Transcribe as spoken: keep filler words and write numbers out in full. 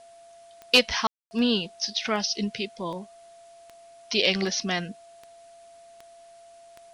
It helped me to trust in people, the Englishman